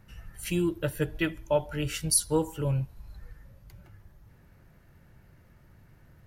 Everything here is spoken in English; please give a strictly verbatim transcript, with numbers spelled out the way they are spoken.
Few effective operations were flown.